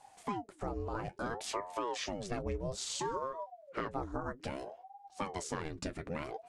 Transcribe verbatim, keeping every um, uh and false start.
think from my observations that we will soon have a hurricane, said the scientific man.